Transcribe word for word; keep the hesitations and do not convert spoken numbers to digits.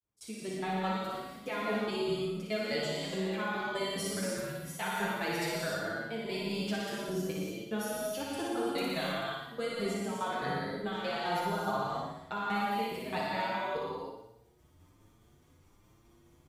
to the young galloping image and how Lynn sort of sacrificed her and maybe juxtaposing, just juxtaposing them with his daughter, Naya, as well. I think that